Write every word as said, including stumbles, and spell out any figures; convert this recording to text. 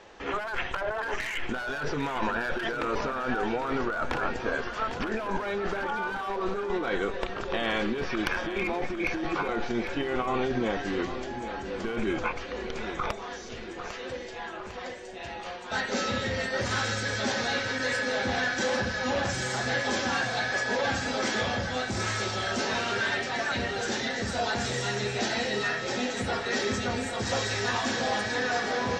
Now that's a mama happy that her son that won the rap contest. We're gonna bring you back to the house a little later. And this is Steve O P C Productions cheering on his nephew. The dude.